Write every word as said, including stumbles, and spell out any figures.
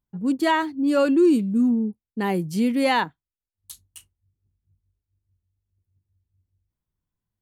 Àbújá ni olú ìlú Nàìjíríà.